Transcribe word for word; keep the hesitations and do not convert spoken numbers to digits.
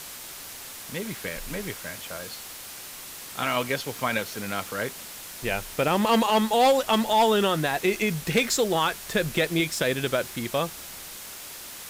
Maybe fan, maybe a franchise. I don't know. I guess we'll find out soon enough, right? Yeah, but I'm I'm I'm all I'm all in on that. It, it takes a lot to get me excited about FIFA.